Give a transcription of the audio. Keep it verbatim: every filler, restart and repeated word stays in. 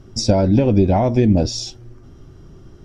Ttɛelliq di lɛaḍima-s.